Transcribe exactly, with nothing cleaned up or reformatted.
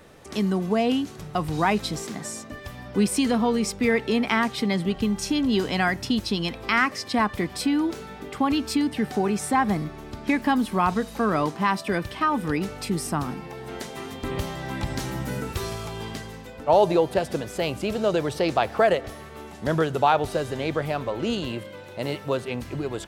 in the way of righteousness. We see the Holy Spirit in action as we continue in our teaching in Acts chapter two, twenty-two through forty-seven. Here comes Robert Furrow, pastor of Calvary, Tucson. All the Old Testament saints, even though they were saved by credit, remember the Bible says that Abraham believed, and it was in, it was